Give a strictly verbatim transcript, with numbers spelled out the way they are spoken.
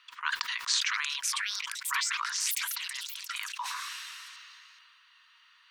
Extreme, restless,